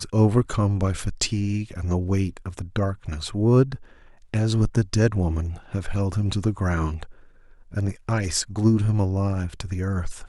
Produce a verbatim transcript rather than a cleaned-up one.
overcome by fatigue and the weight of the darkness, would, as with the dead woman, have held him to the ground, and the ice glued him alive to the earth.